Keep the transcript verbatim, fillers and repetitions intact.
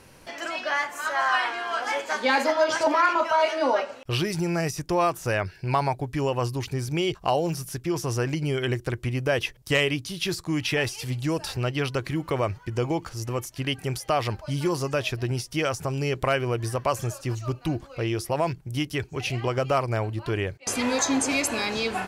Я думаю, что мама поймет. Жизненная ситуация. Мама купила воздушный змей, а он зацепился за линию электропередач. Теоретическую часть ведет Надежда Крюкова, педагог с двадцатилетним стажем. Ее задача донести основные правила безопасности в быту. По ее словам, дети очень благодарная аудитория. С ними очень интересно, они